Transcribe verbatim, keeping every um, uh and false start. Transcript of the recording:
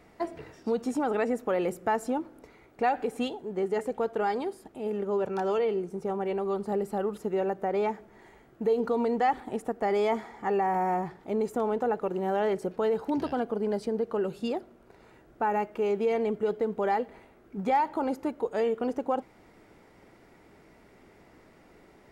Gracias. Muchísimas gracias por el espacio. Claro que sí, desde hace cuatro años el gobernador, el licenciado Mariano González Arur, se dio a la tarea de encomendar esta tarea a la, en este momento a la coordinadora del Se Puede, junto con la coordinación de ecología, para que dieran empleo temporal. Ya con este, eh, con este cuarto